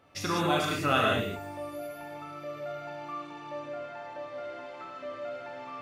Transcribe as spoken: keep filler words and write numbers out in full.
Strom ausgetragen.